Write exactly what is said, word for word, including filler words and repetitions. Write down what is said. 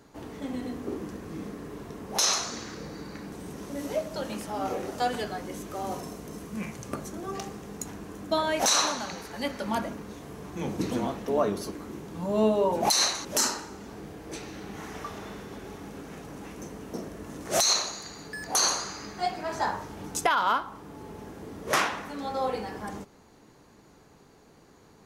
これネットにさ当たるじゃないですか、うん、その場合はどうなんですか、ネットまで。うん、その後は予測。おお。はい、来ました。来た？いつも通りな感じ。